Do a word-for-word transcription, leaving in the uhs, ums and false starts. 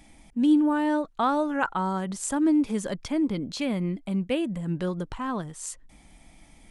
Meanwhile, Al-Ra'ad summoned his attendant jinn and bade them build the palace.